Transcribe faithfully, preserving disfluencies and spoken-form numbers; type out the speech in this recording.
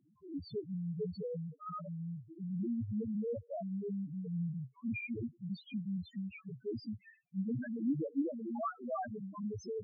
certain bits of um, appreciate the students who are facing. And then you get a lot of